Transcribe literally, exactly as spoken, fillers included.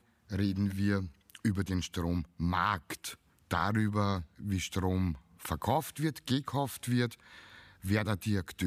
reden wir über den Strommarkt, darüber, wie Strom verkauft wird, gekauft wird, wer der, die Akteure